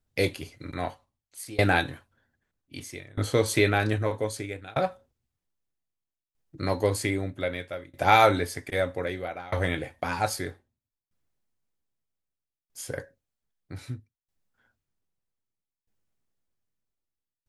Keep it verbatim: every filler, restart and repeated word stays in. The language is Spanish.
X, no, cien años. Y si en esos cien años no consigues nada, no consigues un planeta habitable, se quedan por ahí varados en el espacio. O sea,